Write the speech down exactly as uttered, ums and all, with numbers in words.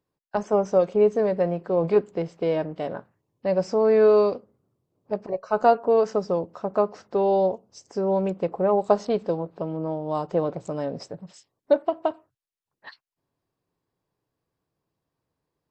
あ、そうそう、切り詰めた肉をギュッてして、みたいな。なんかそういう、やっぱり価格、そうそう、価格と質を見て、これはおかしいと思ったものは手を出さないようにしてます。